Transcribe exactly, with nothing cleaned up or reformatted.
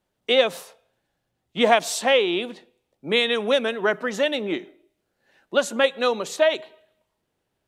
if you have saved men and women representing you. Let's make no mistake.